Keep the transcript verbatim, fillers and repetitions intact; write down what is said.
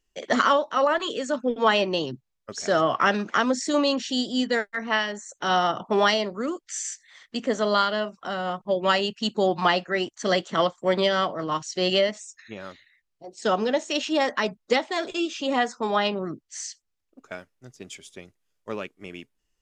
Al Aulani is a Hawaiian name. Okay. So I'm I'm assuming she either has uh Hawaiian roots because a lot of uh Hawaii people migrate to like California or Las Vegas. Yeah. And so I'm gonna say she has I definitely she has Hawaiian roots. Okay, that's interesting. Or like maybe